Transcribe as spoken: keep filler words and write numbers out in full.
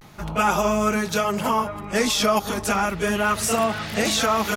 بهار جان ها ای شاخ تر به رقصا ای شاخ